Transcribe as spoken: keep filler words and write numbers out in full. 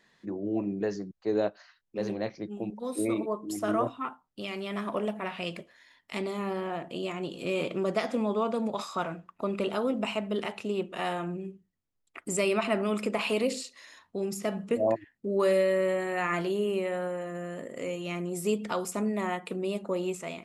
دهون، لازم كده، لازم الاكل يكون بص، هو طبيعي. بصراحة يعني أنا هقول لك على حاجة. أنا يعني آه، بدأت الموضوع ده مؤخرا. كنت الأول بحب الأكل يبقى زي ما احنا بنقول كده حرش ومسبك، اه. وعليه آه، يعني زيت او سمنة كمية كويسة يعني.